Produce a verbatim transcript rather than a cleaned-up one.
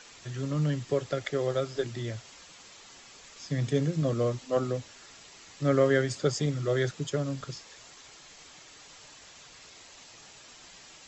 Ayuno no importa qué horas del día. ¿Sí me entiendes? No lo, no lo, no lo había visto así, no lo había escuchado nunca.